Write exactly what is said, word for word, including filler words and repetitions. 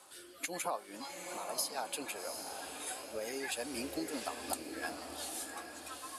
钟少云，马来西亚政治人物，为人民公正党党员。